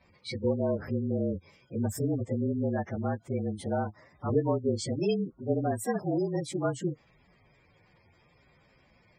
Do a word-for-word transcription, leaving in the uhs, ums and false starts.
שבו נערכים משאים ומתנים להקמת ממשלה הרבה מאוד שנים, ולמעשה אנחנו רואים איזשהו משהו